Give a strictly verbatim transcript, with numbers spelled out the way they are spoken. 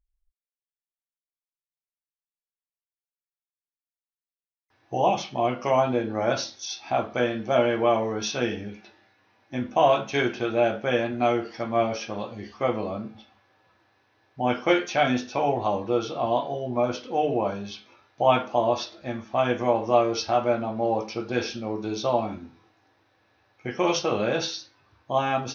Whilst my grinding rests have been very well received, in part due to there being no commercial equivalent, my quick change tool holders are almost always bypassed in favour of those having a more traditional design. Because of this, I am